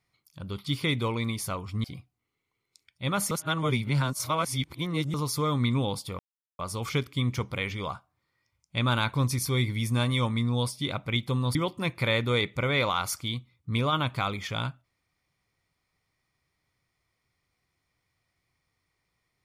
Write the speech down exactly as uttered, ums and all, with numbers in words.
A do tichej doliny sa už niti. Emma si stanoví vyháncovala si prinedne so svojou minulosťou a so všetkým, čo prežila. Emma na konci svojich vyznaní o minulosti a prítomnosti životné krédo jej prvej lásky, Milana Kališa,